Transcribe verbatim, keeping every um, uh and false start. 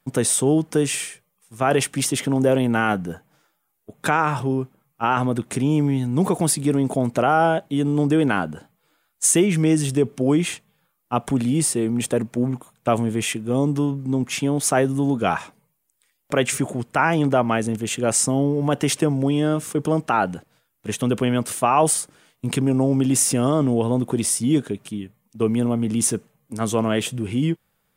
pontas soltas, várias pistas que não deram em nada. O carro, a arma do crime, nunca conseguiram encontrar e não deu em nada. Seis meses depois, a polícia e o Ministério Público que estavam investigando não tinham saído do lugar. Para dificultar ainda mais a investigação, uma testemunha foi plantada. Prestou um depoimento falso, incriminou um miliciano, o Orlando Curicica, que domina uma milícia na zona oeste do Rio.